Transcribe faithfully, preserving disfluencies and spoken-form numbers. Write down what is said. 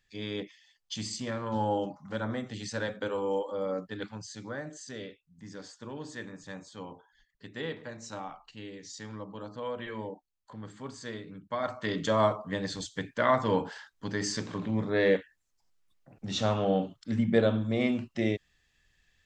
che ci siano veramente ci sarebbero eh, delle conseguenze disastrose, nel senso che te pensa che se un laboratorio, come forse in parte già viene sospettato, potesse produrre, diciamo, liberamente